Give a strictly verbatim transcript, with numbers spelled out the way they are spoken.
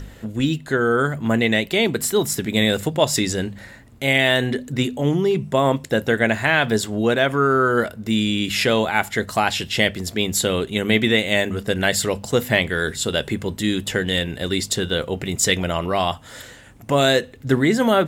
weaker Monday night game, but still it's the beginning of the football season. And the only bump that they're going to have is whatever the show after Clash of Champions means. So, you know, maybe they end with a nice little cliffhanger so that people do turn in at least to the opening segment on Raw. But the reason why